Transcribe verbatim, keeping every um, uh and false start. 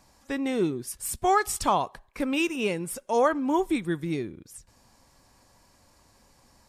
the news, sports talk, comedians, or movie reviews.